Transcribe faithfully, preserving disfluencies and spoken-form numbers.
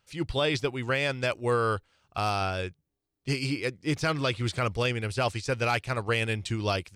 few plays that we ran that were uh, – he, it sounded like he was kind of blaming himself. He said that I kind of ran into like